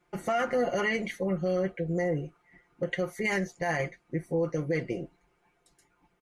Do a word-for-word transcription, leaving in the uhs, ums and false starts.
Her father arranged for her to marry, but her fiance died before the wedding.